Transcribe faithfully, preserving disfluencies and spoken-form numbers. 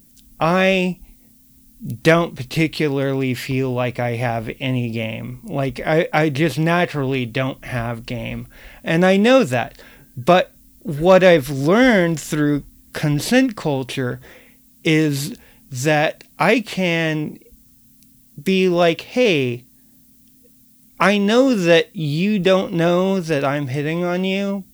I don't particularly feel like I have any game. Like, I, I just naturally don't have game. And I know that. But what I've learned through consent culture is that I can be like, hey, I know that you don't know that I'm hitting on you,